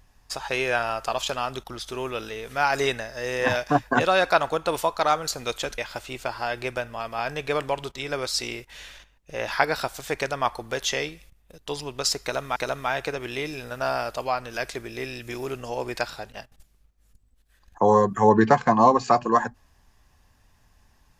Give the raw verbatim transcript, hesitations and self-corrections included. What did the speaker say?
صح ايه، انا متعرفش انا عندي كوليسترول ولا ايه، ما علينا. ايه, ايه رأيك؟ انا كنت بفكر اعمل سندوتشات كده خفيفة، ح- جبن، مع, مع ان الجبن برضو تقيلة، بس إيه إيه حاجة خفيفة كده مع كوباية شاي تظبط بس الكلام مع كلام معايا كده بالليل، لان انا طبعا الاكل بالليل بيقول ان هو بيتخن يعني. هو هو بيتخن اه، بس ساعات الواحد